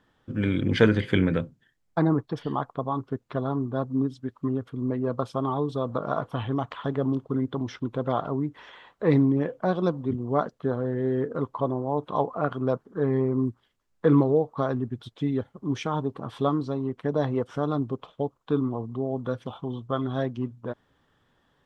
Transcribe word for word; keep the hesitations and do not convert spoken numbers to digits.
لمشاهدة الفيلم ده. أنا متفق معاك طبعا في الكلام ده بنسبة مية في المية، بس أنا عاوز أبقى أفهمك حاجة ممكن أنت مش متابع قوي. إن أغلب دلوقتي آه، القنوات أو أغلب آم، المواقع اللي بتتيح مشاهدة أفلام زي كده هي فعلا بتحط الموضوع ده في حسبانها جدا.